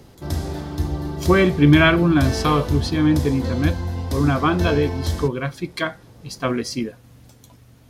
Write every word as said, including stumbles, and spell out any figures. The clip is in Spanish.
Fue el primer álbum lanzado exclusivamente en Internet por una banda de discográfica establecida.